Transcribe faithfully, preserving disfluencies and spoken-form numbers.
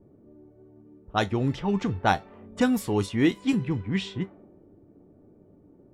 他勇挑重担，将所学应用于实。